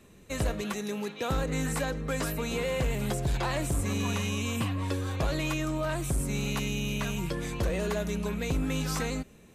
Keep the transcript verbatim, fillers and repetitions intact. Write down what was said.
I've been dealing with all these heartbreaks for years. I see, only you I see. Cause your loving gon' make me change.